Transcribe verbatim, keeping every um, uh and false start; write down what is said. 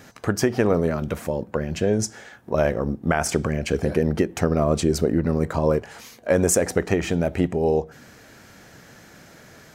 particularly on default branches, like, or master branch, I think, yeah. in Git terminology is what you would normally call it. And this expectation that people